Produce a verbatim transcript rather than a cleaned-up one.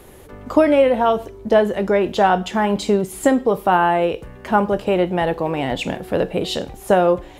Coordinated Health does a great job trying to simplify complicated medical management for the patient. So